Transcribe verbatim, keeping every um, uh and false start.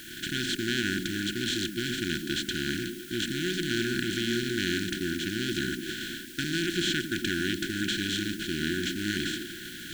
Transmitted towards Missus Buffin at this time was more the manner of a young man towards another, and that of a secretary towards his employer's wife.